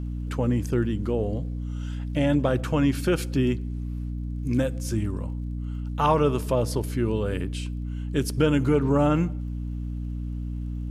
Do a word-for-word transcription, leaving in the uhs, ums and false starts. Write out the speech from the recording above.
twenty thirty goal, and by twenty fifty, net zero, out of the fossil fuel age. It's been a good run.